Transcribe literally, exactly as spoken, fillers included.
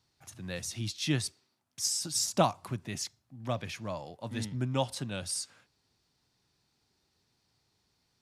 than this. He's just s- stuck with this rubbish role of this mm. monotonous